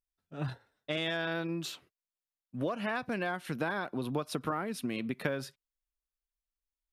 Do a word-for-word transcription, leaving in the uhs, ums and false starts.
Uh. And what happened after that was what surprised me, because